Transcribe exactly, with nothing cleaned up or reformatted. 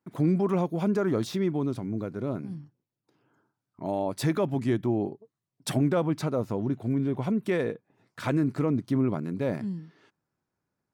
공부를 하고 환자를 열심히 보는 전문가들은 음. 어, 제가 보기에도 정답을 찾아서 우리 국민들과 함께 가는 그런 느낌을 받는데 음.